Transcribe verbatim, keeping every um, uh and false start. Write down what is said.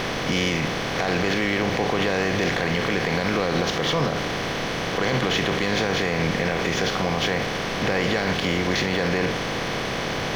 y tal vez vivir un poco ya de, del cariño que le tengan las personas. Por ejemplo, si tú piensas en, en artistas como, no sé, Daddy Yankee, Wisin y Yandel,